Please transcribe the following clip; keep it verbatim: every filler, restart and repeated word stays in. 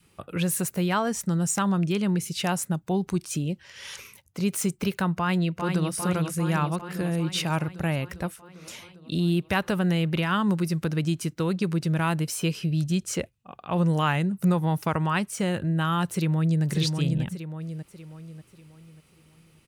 уже состоялось, но на самом деле мы сейчас на полпути. тридцать три компании подало сорок заявок эйч ар-проектов. И пятого ноября мы будем подводить итоги, будем рады всех видеть онлайн в новом формате на церемонии награждения.